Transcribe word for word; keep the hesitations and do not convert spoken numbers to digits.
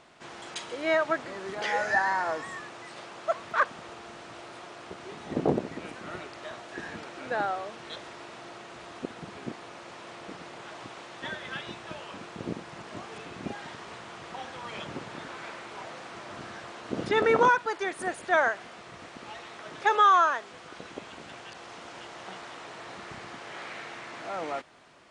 Yeah, we're good. Here we go, guys. No. Jerry, how you doing? Hold the rail. Jimmy, walk with your sister. Come on. Oh, my.